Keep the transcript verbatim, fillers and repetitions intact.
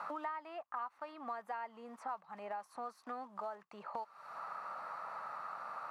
तुलाले आफै मजा लिन्छ भनेर सोच्नु गल्ती हो।